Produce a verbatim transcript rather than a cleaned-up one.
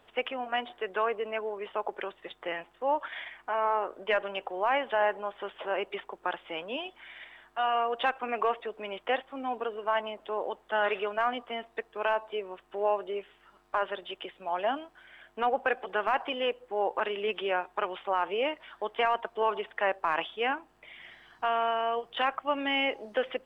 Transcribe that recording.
всеки момент ще дойде негово високо преосвещенство, дядо Николай, заедно с епископ Арсений. Очакваме гости от Министерство на образованието, от регионалните инспекторати в Пловдив, Пазарджик и Смолян, много преподаватели по религия православие от цялата Пловдивска епархия. Очакваме да се